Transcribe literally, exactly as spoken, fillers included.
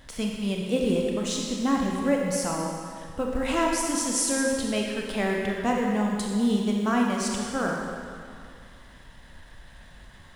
think me an idiot, or she could not have written so, but perhaps this has served to make her character better known to me than mine is to her.